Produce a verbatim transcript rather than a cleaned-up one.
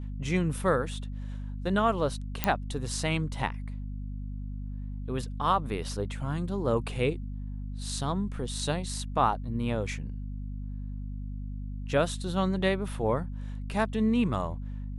June first, the Nautilus kept to the same tack. It was obviously trying to locate some precise spot in the ocean. Just as on the day before, Captain Nemo